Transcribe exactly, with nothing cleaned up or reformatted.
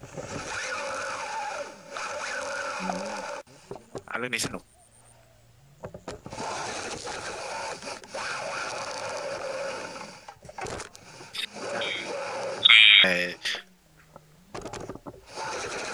อ่ะเรื่องนี้สนุกเออ